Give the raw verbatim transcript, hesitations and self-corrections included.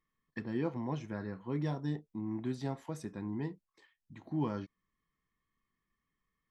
Et d'ailleurs, moi, je vais aller regarder une deuxième fois cet animé. Du coup, euh,